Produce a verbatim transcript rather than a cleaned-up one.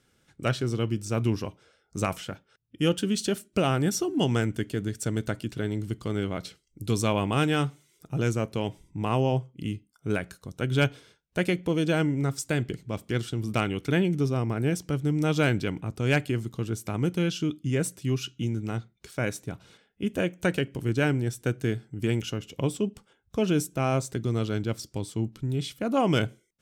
Da się zrobić za dużo. Zawsze. I oczywiście w planie są momenty, kiedy chcemy taki trening wykonywać. Do załamania, ale za to mało i lekko. Także, tak jak powiedziałem na wstępie, chyba w pierwszym zdaniu, trening do załamania jest pewnym narzędziem, a to jak je wykorzystamy, to jest już inna kwestia. I tak, tak jak powiedziałem, niestety większość osób korzysta z tego narzędzia w sposób nieświadomy.